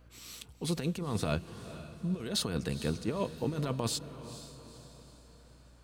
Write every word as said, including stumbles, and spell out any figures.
Och så tänker man så här, börja så helt enkelt. Ja, om jag drabbas